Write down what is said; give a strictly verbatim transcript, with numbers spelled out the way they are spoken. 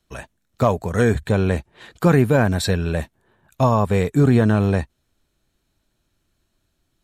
Kauko Röyhkälle, Kari Väänäselle, A V Yrjänälle,